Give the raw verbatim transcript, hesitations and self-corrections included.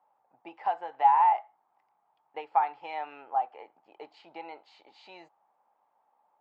because of that, they find him, like, it, it, she didn't, she, she's